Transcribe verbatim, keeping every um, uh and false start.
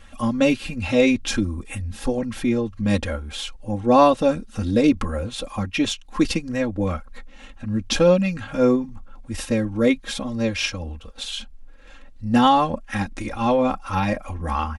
are making hay too in Thornfield Meadows, or rather the labourers are just quitting their work and returning home with their rakes on their shoulders. Now at the hour I arrive.